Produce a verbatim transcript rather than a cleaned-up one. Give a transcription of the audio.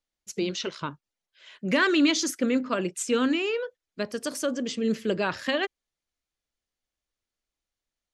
המצביעים שלך. גם אם יש הסכמים קואליציוניים, ואתה צריך לעשות את זה בשביל מפלגה אחרת,